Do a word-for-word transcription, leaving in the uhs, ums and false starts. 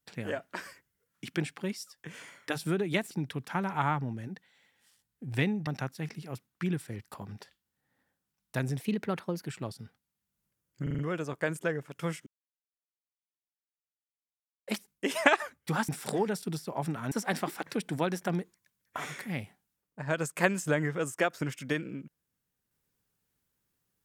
klären. Ja. Ich bin sprichst. Das würde jetzt ein totaler Aha-Moment, wenn man tatsächlich aus Bielefeld kommt. Dann sind viele Plotholes geschlossen. Ich wollte das auch ganz lange vertuschen. Echt? Ja. Du hast froh, dass du das so offen an. Das ist einfach vertuscht. Du wolltest damit. Okay. Er hat das ganz lange. Also es gab so eine Studenten.